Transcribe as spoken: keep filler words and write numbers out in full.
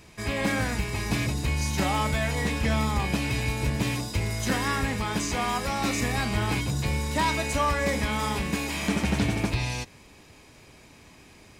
Here, strawberry gum, drowning my sorrows in the cafetorium.